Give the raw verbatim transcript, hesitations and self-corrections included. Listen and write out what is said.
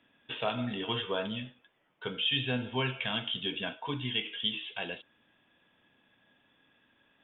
Deux femmes les rejoignent, comme Suzanne Voilquin qui devient co-directrice à la.